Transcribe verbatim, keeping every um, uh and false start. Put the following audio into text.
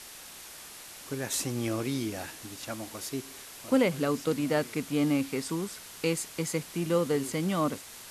¿Cuál es la autoridad que tiene Jesús? Es ese estilo del Señor.